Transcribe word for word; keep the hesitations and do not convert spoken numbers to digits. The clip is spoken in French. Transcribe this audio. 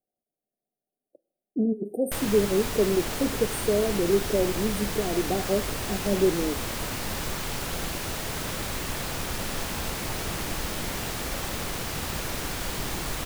Il est considéré comme le précurseur de l'école musicale baroque aragonaise.